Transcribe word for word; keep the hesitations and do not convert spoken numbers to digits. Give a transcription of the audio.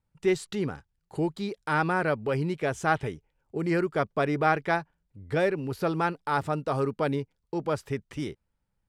टेस्टीमा खोकी आमा र बहिनीका साथै उनीहरूका परिवारका गैर मुसलमान आफन्तहरू पनि उपस्थित थिए।